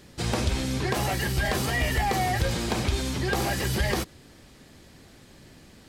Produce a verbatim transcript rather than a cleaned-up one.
You know what you say, lady? You know what you say?